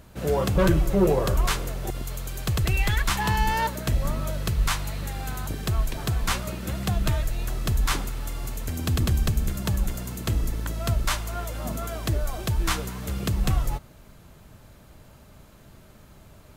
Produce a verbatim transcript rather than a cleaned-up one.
for thirty-four.